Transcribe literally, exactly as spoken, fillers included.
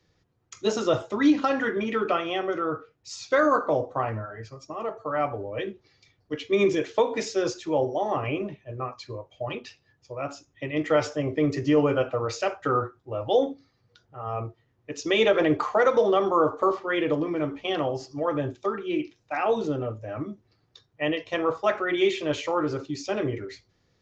This is a three hundred meter diameter spherical primary, so it's not a paraboloid, which means it focuses to a line and not to a point. So that's an interesting thing to deal with at the receptor level. Um, it's made of an incredible number of perforated aluminum panels, more than thirty-eight thousand of them, and it can reflect radiation as short as a few centimeters.